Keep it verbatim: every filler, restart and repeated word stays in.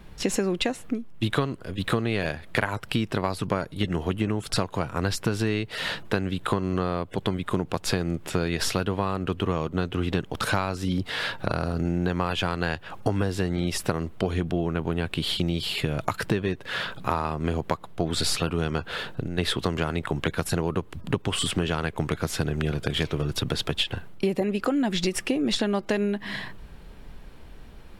že se zúčastní? Výkon, výkon je krátký, trvá zhruba jednu hodinu v celkové anestezii. Ten výkon, po tom výkonu pacient je sledován do druhého dne, druhý den odchází, nemá žádné omezení stran pohybu nebo nějakých jiných aktivit a my ho pak pouze sledujeme. Nejsou tam žádné komplikace, nebo do, do posud jsme žádné komplikace neměli, takže je to velice bezpečné. Je ten výkon navždycky? Myšleno ten